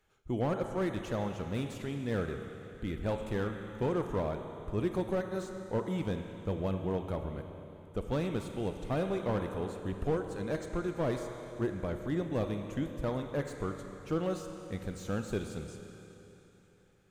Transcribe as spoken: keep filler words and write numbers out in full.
who aren't afraid to challenge a mainstream narrative, be it healthcare, voter fraud, political correctness, or even the one world government. The Flame is full of timely articles, reports, and expert advice written by freedom-loving, truth-telling experts, journalists, and concerned citizens.